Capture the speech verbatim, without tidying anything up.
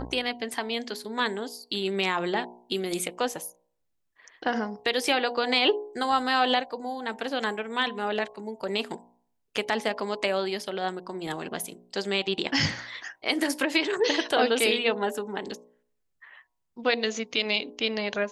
tiene pensamientos humanos y me habla y me dice cosas. Ajá. Pero si hablo con él, no va- me va a hablar como una persona normal, me va a hablar como un conejo. ¿Qué tal sea como te odio, solo dame comida o algo así? Entonces me heriría. Entonces prefiero hablar todos los Ok. idiomas humanos. Bueno, sí tiene, tiene razón.